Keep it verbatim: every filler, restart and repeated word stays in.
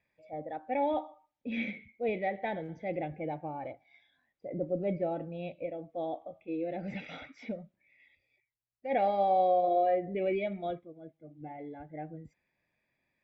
eccetera. Però poi in realtà non c'è granché da fare. Cioè, dopo due giorni ero un po', ok, ora cosa faccio? Però eh, devo dire è molto molto bella, te la consiglio.